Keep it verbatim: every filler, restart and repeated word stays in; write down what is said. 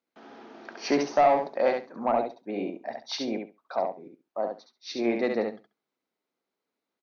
She thought it might be a cheap copy, but she didn't.